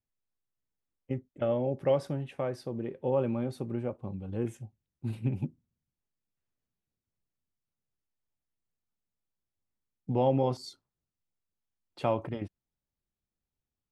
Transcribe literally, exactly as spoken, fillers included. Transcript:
Então, o próximo a gente faz sobre ou a Alemanha ou sobre o Japão, beleza? Bom almoço. Tchau, Cris.